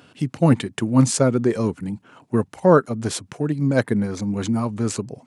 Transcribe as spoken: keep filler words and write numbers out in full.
He pointed to one side of the opening where part of the supporting mechanism was now visible.